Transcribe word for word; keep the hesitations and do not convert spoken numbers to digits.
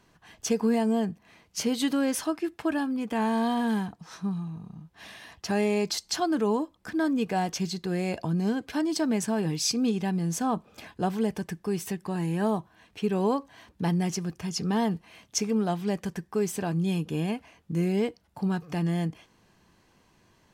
제 고향은 제주도의 서귀포랍니다. 저의 추천으로 큰언니가 제주도의 어느 편의점에서 열심히 일하면서 러브레터 듣고 있을 거예요. 비록 만나지 못하지만 지금 러브레터 듣고 있을 언니에게 늘 고맙다는